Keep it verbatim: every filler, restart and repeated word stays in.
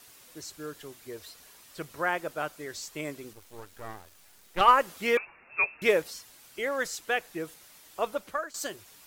the spiritual gifts to brag about their standing before God. God gives gifts irrespective of the person.